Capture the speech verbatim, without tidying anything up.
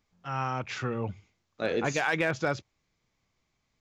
Ah, uh, true. Like I, I guess that's